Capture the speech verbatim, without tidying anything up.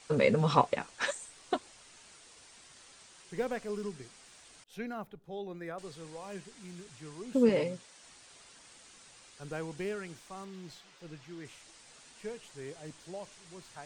没那么好呀。To go back a little bit, soon after Paul and the others arrived in Jerusalem, and they were bearing funds for the Jewish church there, a plot was hatched